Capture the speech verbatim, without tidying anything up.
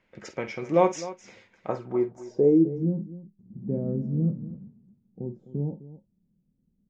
expansion slots. As with Sage, there's also